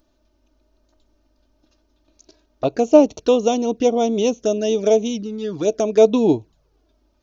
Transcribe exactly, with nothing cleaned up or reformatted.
показать кто занял первое место на евровидении в этом году